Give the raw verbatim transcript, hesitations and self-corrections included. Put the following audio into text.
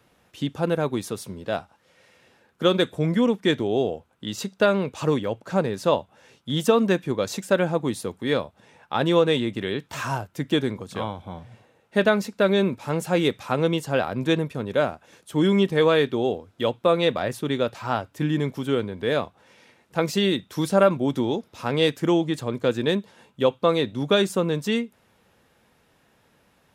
비판을 하고 있었습니다. 그런데 공교롭게도 이 식당 바로 옆 칸에서 이 전 대표가 식사를 하고 있었고요. 안 의원의 얘기를 다 듣게 된 거죠. 어허. 해당 식당은 방 사이에 방음이 잘 안 되는 편이라 조용히 대화해도 옆방의 말소리가 다 들리는 구조였는데요. 당시 두 사람 모두 방에 들어오기 전까지는 옆방에 누가 있었는지